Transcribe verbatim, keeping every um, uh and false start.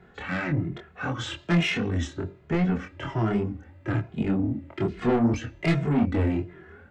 And how special is the bit of time that you devote every day